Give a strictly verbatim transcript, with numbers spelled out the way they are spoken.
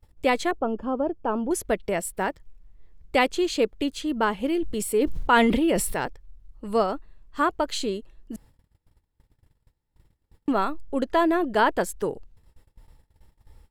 त्याच्या पंखावर तांबूस पट्टे असतात, त्याची शेपटीची बाहेरील पिसे पांढरी असतात व हा पक्षी झोपताना किंवा उडताना गात असतो.